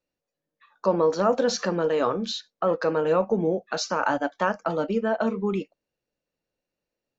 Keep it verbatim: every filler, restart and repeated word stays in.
Com els altres camaleons, el camaleó comú està adaptat a la vida arborícola.